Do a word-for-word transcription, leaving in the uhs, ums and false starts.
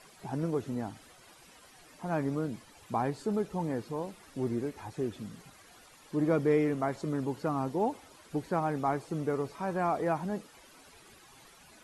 받는 것이냐? 하나님은 말씀을 통해서 우리를 다스리십니다. 우리가 매일 말씀을 묵상하고 묵상할 말씀대로 살아야 하는